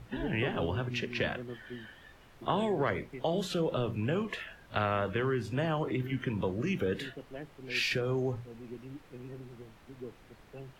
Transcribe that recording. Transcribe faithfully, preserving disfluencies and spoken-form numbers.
Oh, yeah, we'll have a chit-chat. All right. Also of note, uh, there is now, if you can believe it, show